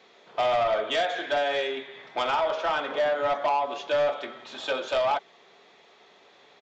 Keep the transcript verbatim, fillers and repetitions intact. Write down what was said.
Uh, yesterday, when I was trying to gather up all the stuff to, to so so I